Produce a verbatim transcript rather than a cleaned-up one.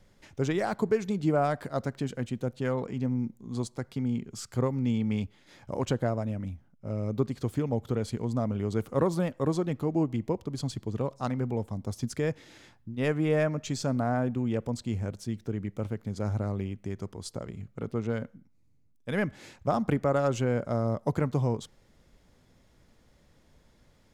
Takže ja ako bežný divák a taktiež aj čitateľ idem so takými skromnými očakávaniami do týchto filmov, ktoré si oznámil Jozef. Rozhodne, rozhodne Cowboy Bebop, to by som si pozrel, anime bolo fantastické. Neviem, či sa nájdú japonskí herci, ktorí by perfektne zahrali tieto postavy, pretože, ja neviem, vám pripadá, že uh, okrem toho